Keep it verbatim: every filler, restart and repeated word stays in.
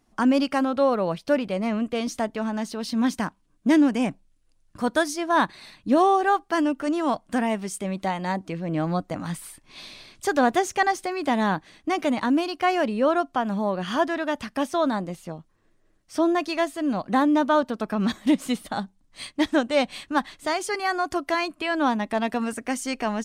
アメリカの道路を一人でね運転したっていう話をしました。なので今年はヨーロッパの国をドライブしてみたいなっていうふうに思ってます。ちょっと私からしてみたらなんかねアメリカよりヨーロッパの方がハードルが高そうなんですよ。そんな気がするの。ランナバウトとかもあるしさなので、まあ、最初にあの都会っていうのはなかなか難しいかもし